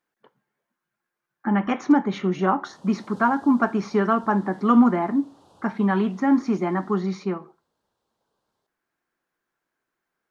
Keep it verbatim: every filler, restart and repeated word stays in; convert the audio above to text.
En aquests mateixos Jocs disputà la competició del pentatló modern, que finalitza en sisena posició.